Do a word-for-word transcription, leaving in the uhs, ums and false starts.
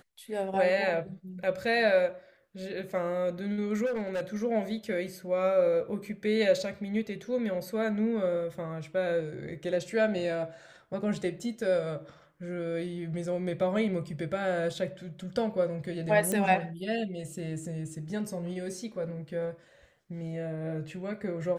Tu as Ouais, vraiment... ap- après, euh, j'ai- enfin, de nos jours, on a toujours envie qu'ils soient euh, occupés à chaque minute et tout, mais en soi, nous, euh, enfin, je sais pas euh, quel âge tu as, mais euh, moi, quand j'étais petite, euh, je, ils- mes, en- mes parents, ils m'occupaient pas à chaque, tout, tout le temps, quoi. Donc, euh, il y a des Ouais, moments c'est où je vrai. m'ennuyais, mais c'est, c'est, c'est bien de s'ennuyer aussi, quoi. Donc, euh, mais euh, tu vois qu'aujourd'hui,